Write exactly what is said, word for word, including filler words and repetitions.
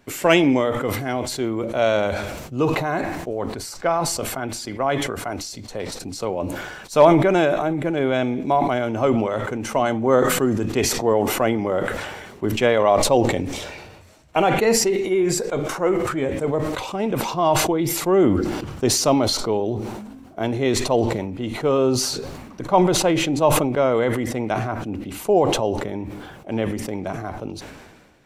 framework of how to uh, look at or discuss a fantasy write or a fantasy text and so on. So I'm gonna I'm gonna um, mark my own homework and try and work through the Discworld framework with J R R Tolkien. And I guess it is appropriate that we're kind of halfway through this summer school, and here's Tolkien, because the conversations often go everything that happened before Tolkien and everything that happens